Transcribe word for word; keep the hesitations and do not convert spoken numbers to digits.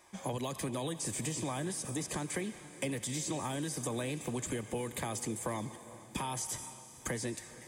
I would like to acknowledge the traditional owners of this country and the traditional owners of the land from which we are broadcasting from, past, present